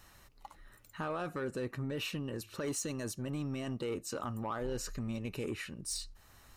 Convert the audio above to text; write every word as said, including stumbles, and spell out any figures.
However, the Commission is placing as many mandates on wireless communications.